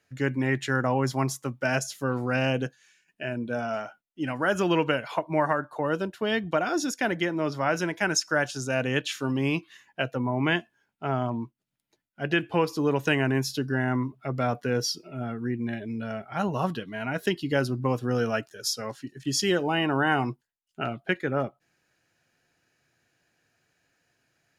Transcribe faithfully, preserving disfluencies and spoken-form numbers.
good natured, always wants the best for Red. And, uh, you know, Red's a little bit h- more hardcore than Twig, but I was just kind of getting those vibes, and it kind of scratches that itch for me at the moment. Um, I did post a little thing on Instagram about this, uh, reading it, and uh, I loved it, man. I think you guys would both really like this. So if you, if you see it laying around, uh, pick it up.